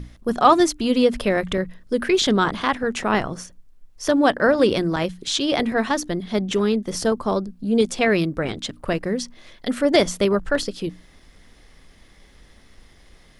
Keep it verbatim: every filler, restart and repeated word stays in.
With all this beauty of character, Lucretia Mott had her trials. Somewhat early in life, she and her husband had joined the so-called Unitarian branch of Quakers, and for this they were persecuted.